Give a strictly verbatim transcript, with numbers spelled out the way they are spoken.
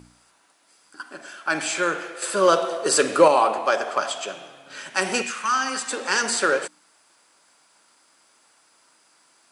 I'm sure Philip is agog by the question, and he tries to answer it.